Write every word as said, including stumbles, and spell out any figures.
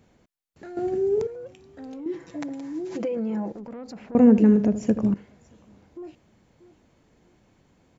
дэниэл угроза форма для мотоцикла